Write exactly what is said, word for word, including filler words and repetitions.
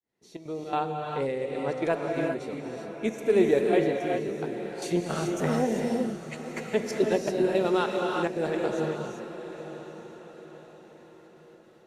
新聞が、えー、間違っているんでしょう。いつテレビは改心するでしょうか。しません。改心なんかしないままいなくなります。